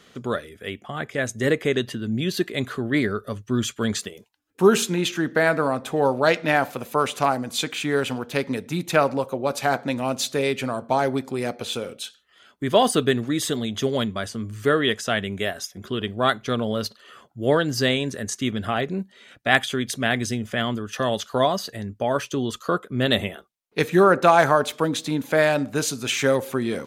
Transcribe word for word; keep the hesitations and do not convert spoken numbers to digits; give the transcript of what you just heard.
The Brave, a podcast dedicated to the music and career of Bruce Springsteen. Bruce and E Street Band are on tour right now for the first time in six years, and we're taking a detailed look at what's happening on stage in our bi-weekly episodes. We've also been recently joined by some very exciting guests, including rock journalist Warren Zanes and Stephen Hyden, Backstreet's Magazine founder Charles Cross, and Barstool's Kirk Minahan. If you're a diehard Springsteen fan, this is the show for you.